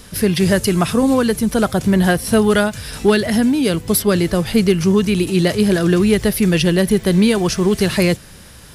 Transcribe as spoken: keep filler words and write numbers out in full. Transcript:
في الجهات المحرومة والتي انطلقت منها الثورة، والأهمية القصوى لتوحيد الجهود لإيلائها الأولوية في مجالات التنمية وشروط الحياة.